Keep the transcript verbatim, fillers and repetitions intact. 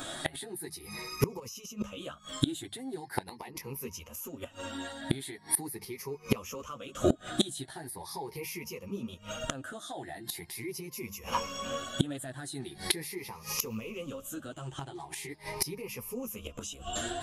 爱胜自己，如果悉心培养，也许真有可能完成自己的夙愿。于是夫子提出要收他为徒，一起探索昊天世界的秘密，但柯浩然却直接拒绝了，因为在他心里，这世上就没人有资格当他的老师，即便是夫子也不行。